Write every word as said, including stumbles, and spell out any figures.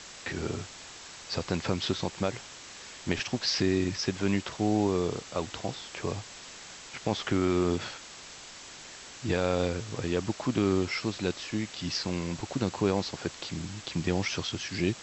que certaines femmes se sentent mal. Mais je trouve que c'est c'est devenu trop euh, à outrance, tu vois. Je pense que il y a, ouais, il y a beaucoup de choses là-dessus qui sont beaucoup d'incohérences en fait qui, m- qui me dérangent sur ce sujet.